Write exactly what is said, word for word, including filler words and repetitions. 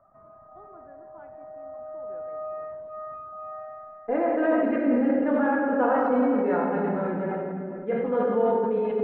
olmadığını fark ettiğin nokta oluyor belki o yaşta. Evet evet, bir de bizim sinema hayatı daha şeyiz ya, hani böyle yapıla bozmayayım,